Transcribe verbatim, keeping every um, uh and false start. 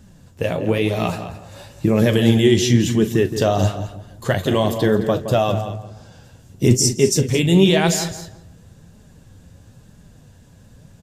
That way uh, you don't have any issues with it uh, cracking off there. But uh, it's, it's a pain in the ass.